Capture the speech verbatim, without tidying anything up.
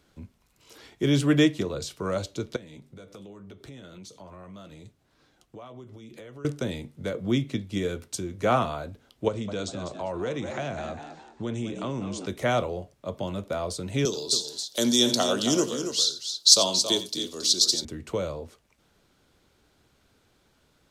It is ridiculous for us to think that the Lord depends on our money. Why would we ever think that we could give to God what he does not already have when he owns the cattle upon a thousand hills and the entire universe? Psalm fifty, verses ten through twelve.